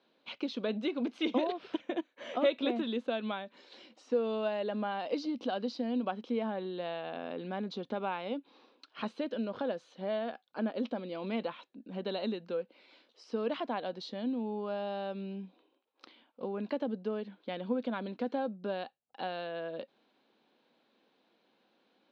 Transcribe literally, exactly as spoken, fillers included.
احكي شو بديك وبتصير هيك لتر اللي صار معي. سو so, لما اجيت الاوديشن وبعثت لي اياها المانجر تبعي حسيت انه خلص هي انا قلتها من يومين رح هذا لإلي الدور. سو so, رحت على الاوديشن و وانكتب الدور. يعني هو كان عم ينكتب